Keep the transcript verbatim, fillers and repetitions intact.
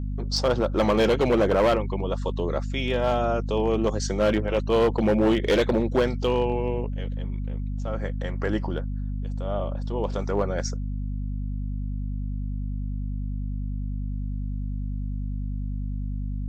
¿sabes? La, la manera como la grabaron, como la fotografía, todos los escenarios, era todo como muy, era como un cuento, en, en, en, ¿sabes? En película. Estaba, estuvo bastante buena esa.